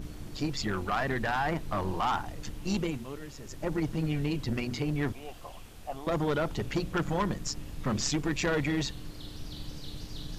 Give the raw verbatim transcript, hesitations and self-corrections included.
Keeps your ride or die alive. eBay Motors has everything you need to maintain your vehicle and level it up to peak performance. From superchargers